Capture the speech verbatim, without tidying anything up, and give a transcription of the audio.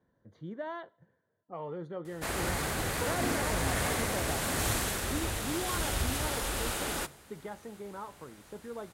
Guarantee that? Oh, there's no guarantee. We, we want to take the guessing game out for you. So if you're like,